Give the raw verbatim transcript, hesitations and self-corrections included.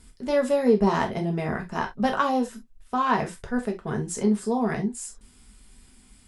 They're very bad in America, but I've five perfect ones in Florence.